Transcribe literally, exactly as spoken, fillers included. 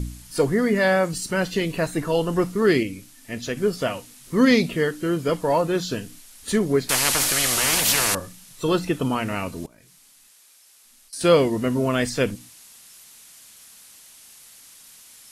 So here we have Smash Chain Casting Call number three, and check this out. Three characters up for audition, two of which that happens to be major. So let's get the minor out of the way. So, remember when I said